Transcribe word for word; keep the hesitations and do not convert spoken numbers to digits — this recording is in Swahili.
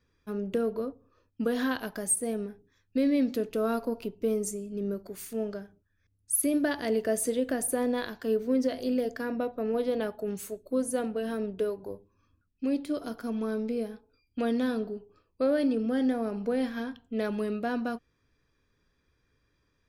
mdogo, mbweha akasema, mimi mtoto wako kipenzi nimekufunga. Simba alikasirika sana, akaivunja ile kamba pamoja na kumfukuza mbweha mdogo. Mwitu akamwambia, mwanangu, wewe ni mwana wa mbweha na mwembamba.